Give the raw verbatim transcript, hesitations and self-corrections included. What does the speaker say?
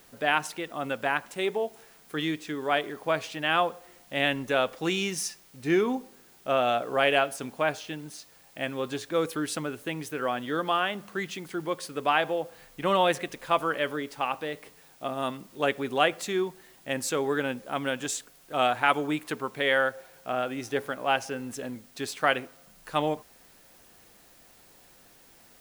basket on the back table for you to write your question out. And uh, please do uh, write out some questions, and we'll just go through some of the things that are on your mind. Preaching through books of the Bible, you don't always get to cover every topic um, like we'd like to, and so we're gonna. I'm gonna just uh, have a week to prepare uh, these different lessons and just try to come up